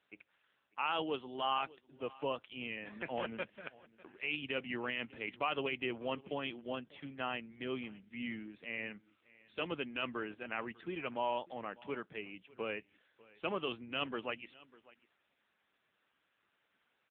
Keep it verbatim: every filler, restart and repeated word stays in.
I was locked the fuck in on A E W Rampage. By the way, did one point one two nine million views, and some of the numbers, and I retweeted them all on our Twitter page, but some of those numbers, like